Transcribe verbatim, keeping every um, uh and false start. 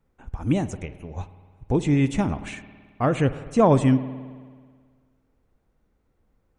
把面子给足，不去劝老师，而是教训。